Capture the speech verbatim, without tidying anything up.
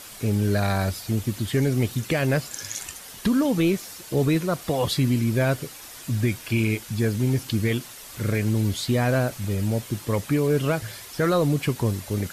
en las instituciones mexicanas. ¿Tú lo ves o ves la posibilidad de que Yasmín Esquivel renunciara de motu propio, Ezra? Se ha hablado mucho con, con